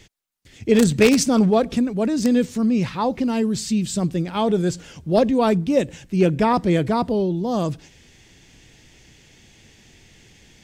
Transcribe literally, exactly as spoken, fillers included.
It is based on what can what is in it for me. How can I receive something out of this? What do I get? The agape, agapo love